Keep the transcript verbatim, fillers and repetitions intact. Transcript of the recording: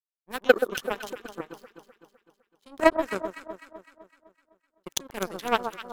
Dzień dobry. Dziewczynka rozejrzała się.